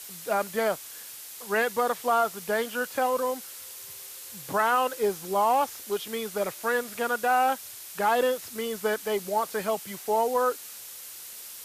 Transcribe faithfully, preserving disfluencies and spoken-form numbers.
Um, yeah. Red butterfly is the danger totem. Brown is loss, which means that a friend's gonna die. Guidance means that they want to help you forward.